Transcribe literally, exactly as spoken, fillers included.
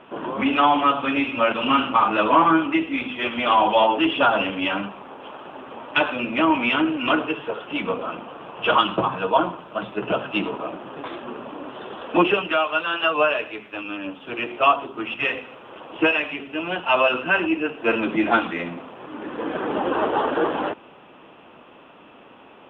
بینامد کنید مردمان پهلوان دی پیش می آواز شهر میان از دنیا میان مرد سختی بگن جهان پهلوان مست رختی بگن مشم جاغلانه ورا گفتم سوریستات کشته سر گفتم اول کار گیدست گرم پیرهن دیم